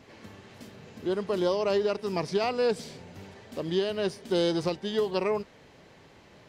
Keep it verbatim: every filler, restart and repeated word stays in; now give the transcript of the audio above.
Viene un peleador ahí de artes marciales. También este, de Saltillo, Guerrero.